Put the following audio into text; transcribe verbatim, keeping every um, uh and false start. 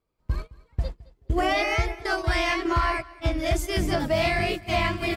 We're the Landmark, and this is a very family